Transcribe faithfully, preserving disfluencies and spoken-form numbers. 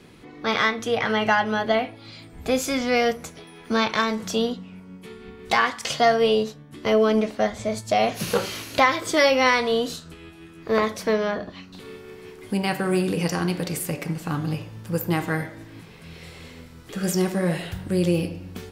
my auntie and my godmother. This is Ruth, my auntie. That's Chloe, my wonderful sister. That's my granny, and that's my mother. We never really had anybody sick in the family. There was never, there was never really